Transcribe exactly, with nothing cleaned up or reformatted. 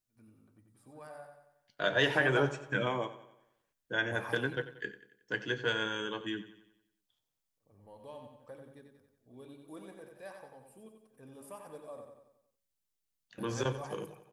اللي بيلبسوها. اي حاجه فاهم. دلوقتي اه، يعني هتكلفك وحاجات. تكلفه رهيبه. الموضوع مكلف جدا، وال- واللي مرتاح ومبسوط اللي صاحب الارض. تخيل بالظبط واحد، اه.